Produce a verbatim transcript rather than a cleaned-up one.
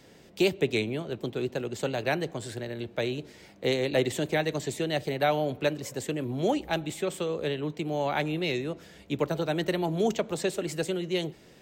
que es pequeño desde el punto de vista de lo que son las grandes concesionarias en el país. Eh, la Dirección General de Concesiones ha generado un plan de licitaciones muy ambicioso en el último año y medio y por tanto también tenemos muchos procesos de licitación hoy día en